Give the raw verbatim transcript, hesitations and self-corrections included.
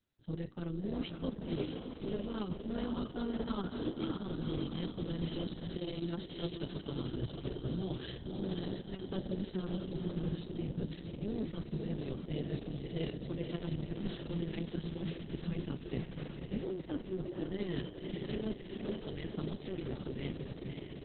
それからもう一つ、これは船山さんが以前ね、コメントしていらっしゃったことなんですけれども、先発にさんがしているよんさつ出る予定ですので、これからもよろしくお願いいたしますって書いてあって、よんさつってね、いちがつなんかね、サボってるんですね。